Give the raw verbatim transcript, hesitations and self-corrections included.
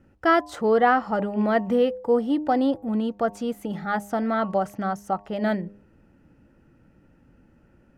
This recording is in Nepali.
का छोराहरूमध्ये कोही पनि उनीपछि सिंहासनमा बस्न सकेनन्।